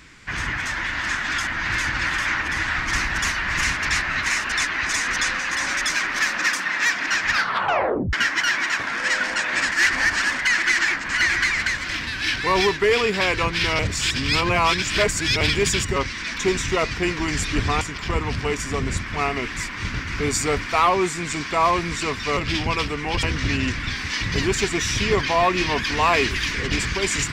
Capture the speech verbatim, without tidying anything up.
Well, we're barely had on uh, Snellans Festival, and this has got chin-strap penguins behind incredible places on this planet. There's uh, thousands and thousands of, uh, one of the most friendly, and this is the sheer volume of life. Uh, this place is